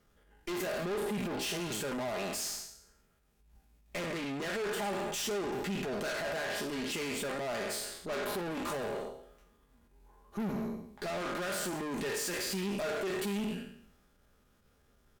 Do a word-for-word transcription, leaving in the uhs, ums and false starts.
is that most people change their minds. And they never count show people that have actually changed their minds, like Chloe Cole, who got her breast removed at sixteen, uh, fifteen,